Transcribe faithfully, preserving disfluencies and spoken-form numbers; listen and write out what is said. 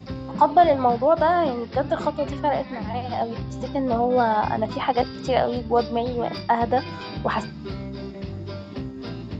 تقبل الموضوع ده. يعني بجد الخطوه دي فرقت معايا قوي، حسيت ان هو انا في حاجات كتير قوي جوه دماغي بقت اهدى، وحسيت